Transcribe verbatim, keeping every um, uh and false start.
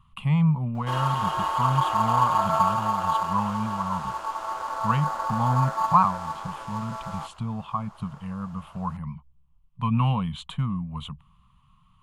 came aware that the furnace roar of the battle was growing louder. Great blown clouds had floated to the still heights of air before him. The noise, too, was a